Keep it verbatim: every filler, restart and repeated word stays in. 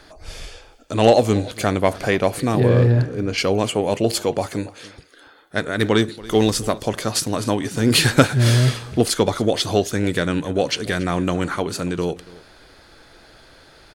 And a lot of them kind of have paid off now yeah, uh, yeah. in the show. That's what I'd love to go back and anybody go and listen to that podcast and let us know what you think. Yeah. Love to go back and watch the whole thing again and, and watch it again now, knowing how it's ended up.